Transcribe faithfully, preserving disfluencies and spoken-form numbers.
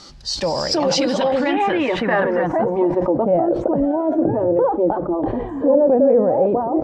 story. So and she was a princess. She was a princess musical. The first one was a feminist musical. When we were eight.